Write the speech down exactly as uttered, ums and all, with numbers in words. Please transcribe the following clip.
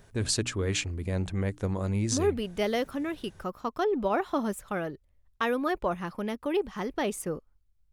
The situation began to make them uneasy. মোৰ বিদ্যালয়খনৰ শিক্ষকসকল বৰ সহজ সৰল আৰু মই পঢ়া শুনা কৰি ভাল পাইছোঁ।